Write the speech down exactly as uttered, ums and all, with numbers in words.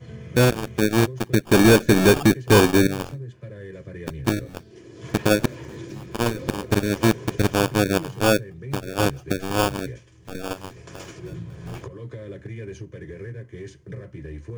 especialidades en para el apareamiento. Coloca a la cría de superguerrera que es rápida y fuerte.